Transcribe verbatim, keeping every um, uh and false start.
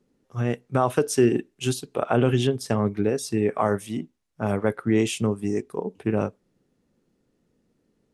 Ouais, ben en fait, c'est, je sais pas, à l'origine, c'est anglais, c'est R V, euh, Recreational Vehicle. Puis là,